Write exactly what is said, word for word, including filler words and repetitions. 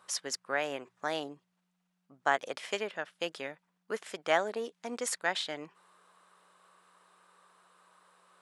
dress was gray and plain, but it fitted her figure with fidelity and discretion.